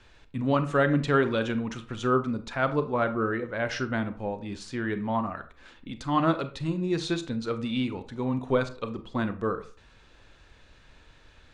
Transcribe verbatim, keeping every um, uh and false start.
In one fragmentary legend, which was preserved in the tablet library of Ashurbanipal, the Assyrian monarch, Etana obtained the assistance of the eagle to go in quest of the plant of birth.